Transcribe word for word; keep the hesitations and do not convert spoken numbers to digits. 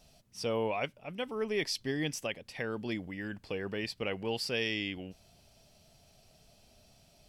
So I've I've never really experienced like a terribly weird player base, but I will say